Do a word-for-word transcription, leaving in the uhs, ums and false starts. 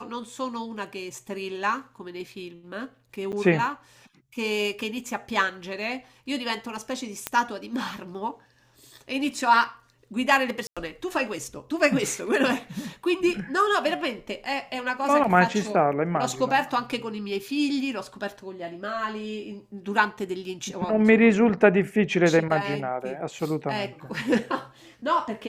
non sono una che strilla, come nei film, che Sì. urla, che, che inizia a piangere. Io divento una specie di statua di marmo e inizio a guidare le persone. Tu fai questo, tu fai questo, quello è. Quindi, no, no, veramente è, è una No, cosa no, che ma ci sta, faccio. lo L'ho immagino. scoperto anche con i miei figli, l'ho scoperto con gli animali, in- durante degli incidenti, Non mi insomma, risulta difficile da immaginare, incidenti. assolutamente. Ecco. No, perché